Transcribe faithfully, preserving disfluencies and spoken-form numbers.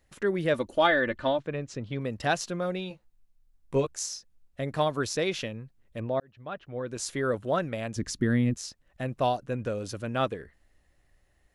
After we have acquired a confidence in human testimony, books, and conversation, enlarge much more the sphere of one man's experience and thought than those of another.